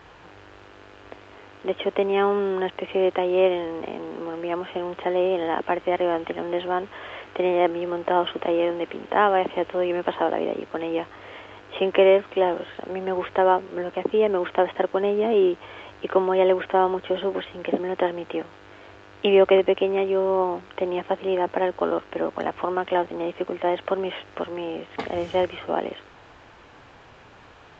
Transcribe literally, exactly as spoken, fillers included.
De hecho tenía una especie de taller, en, en, bueno, vivíamos en un chalet, en la parte de arriba donde tenía un desván, tenía ya montado su taller donde pintaba y hacía todo, y yo me pasaba la vida allí con ella. Sin querer, claro, a mí me gustaba lo que hacía, me gustaba estar con ella, y, y como a ella le gustaba mucho eso, pues sin querer me lo transmitió. Y vio que de pequeña yo tenía facilidad para el color, pero con la forma, claro, tenía dificultades por mis, por mis carencias visuales.